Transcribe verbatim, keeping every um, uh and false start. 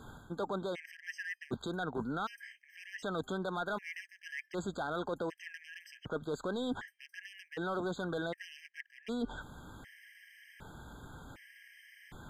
ఇంతో కొంచెం వచ్చింది అనుకుంటున్నా. వచ్చింటే మాత్రం చేసి ఛానల్ కొత్త సబ్స్క్రైబ్ చేసుకొని బెల్ నోటిఫికేషన్ బెల్